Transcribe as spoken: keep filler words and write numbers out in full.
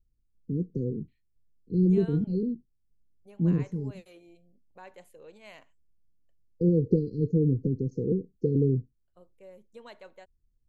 Tưởng tượng. Ờ, Như cũng nhưng thấy. nhưng mà Nhưng mà ai sao? thua thì bao trà sữa nha. Ừ, chơi ai thua một tô trà sữa chơi luôn. Ok, nhưng mà chồng trà